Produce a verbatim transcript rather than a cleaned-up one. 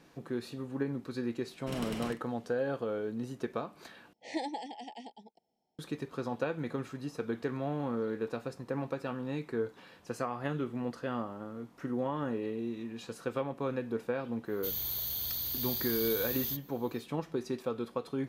Donc euh, si vous voulez nous poser des questions euh, dans les commentaires, euh, n'hésitez pas. Tout ce qui était présentable, mais comme je vous dis, ça bug tellement, euh, l'interface n'est tellement pas terminée que ça sert à rien de vous montrer un, un, plus loin, et ça serait vraiment pas honnête de le faire, donc, euh, donc euh, allez-y pour vos questions. Je peux essayer de faire deux trois trucs